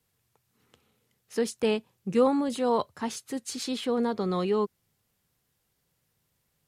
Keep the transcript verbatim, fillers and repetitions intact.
そして業務上過失致死傷などの要